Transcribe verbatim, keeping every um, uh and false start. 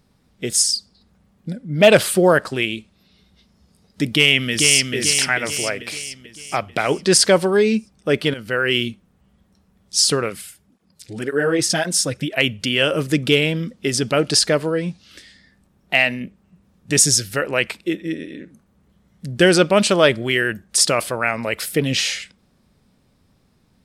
it's metaphorically the game is game is game kind is, of like about discovery, like in a very sort of literary sense. Like the idea of the game is about discovery, and this is very like it, it, there's a bunch of like weird stuff around like Finnish